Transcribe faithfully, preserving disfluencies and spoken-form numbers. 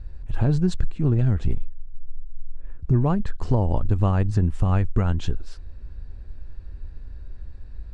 It has this peculiarity. The right claw divides in five branches.